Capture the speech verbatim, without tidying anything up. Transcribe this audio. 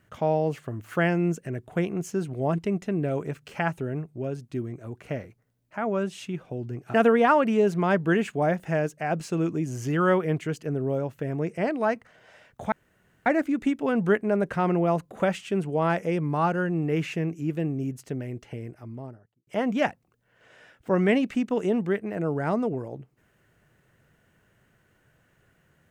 calls from friends and acquaintances wanting to know if Catherine was doing okay. How was she holding up? Now, the reality is my British wife has absolutely zero interest in the royal family, and like quite a few people in Britain and the Commonwealth, questions why a modern nation even needs to maintain a monarchy. And yet, for many people in Britain and around the world,